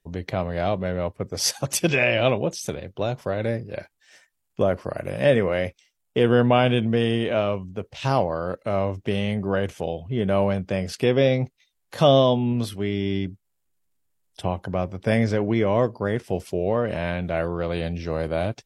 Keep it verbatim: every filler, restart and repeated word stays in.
will be coming out. Maybe I'll put this out today. I don't know. What's today? Black Friday? Yeah. Black Friday. Anyway, it reminded me of the power of being grateful. You know, when Thanksgiving comes, we talk about the things that we are grateful for, and I really enjoy that.